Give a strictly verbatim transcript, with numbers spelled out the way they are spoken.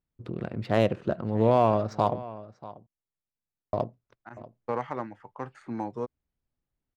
لا مش عارف، لا الموضوع صعب. صعب. صعب. أنا بصراحة لما فكرت في الموضوع